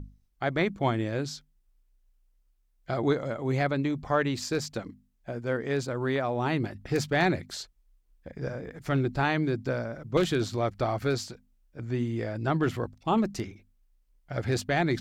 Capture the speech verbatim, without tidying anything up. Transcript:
My main point is uh, we, uh, we have a new party system. Uh, there is a realignment. Hispanics, uh, from the time that uh, Bush has left office, the uh, numbers were plummeting of Hispanics